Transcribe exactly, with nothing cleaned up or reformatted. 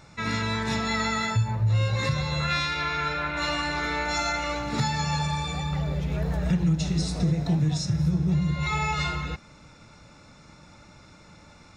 Anoche estuve conversando